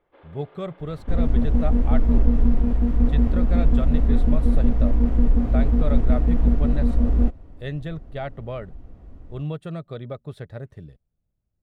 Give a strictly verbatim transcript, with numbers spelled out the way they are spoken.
ବୁକର ପୁରସ୍କାର ବିଜେତା ଆଟୁ ଚିତ୍ରକାର ଜନି କ୍ରିସମସ୍ ସହିତ ତାଙ୍କର ଗ୍ରାଫିକ୍ ଉପନ୍ୟାସ ଏଞ୍ଜେଲ କ୍ୟାଟବର୍ଡ ଉନ୍ମୋଚନ କରିବାକୁ ସେଠାରେ ଥିଲେ।